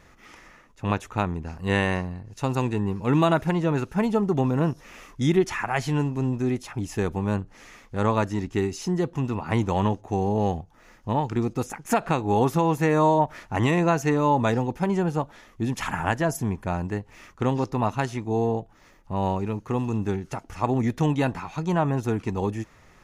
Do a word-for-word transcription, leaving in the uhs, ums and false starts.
정말 축하합니다. 예. 천성재님, 얼마나 편의점에서, 편의점도 보면은 일을 잘 하시는 분들이 참 있어요. 보면 여러 가지 이렇게 신제품도 많이 넣어놓고, 어, 그리고 또 싹싹하고, 어서오세요, 안녕히 가세요, 막 이런 거 편의점에서 요즘 잘 안 하지 않습니까? 근데 그런 것도 막 하시고, 어, 이런, 그런 분들 딱 다 보면 유통기한 다 확인하면서 이렇게 넣어주,